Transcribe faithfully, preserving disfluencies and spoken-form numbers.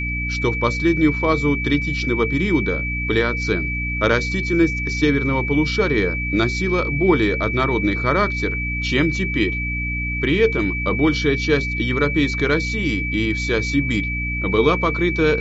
что в последнюю фазу третичного периода, плеоцен, растительность северного полушария носила более однородный характер, чем теперь. При этом большая часть европейской России и вся Сибирь была покрыта